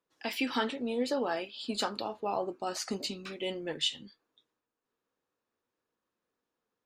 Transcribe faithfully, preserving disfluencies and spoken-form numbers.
A few hundred meters away, he jumped off while the bus continued in motion.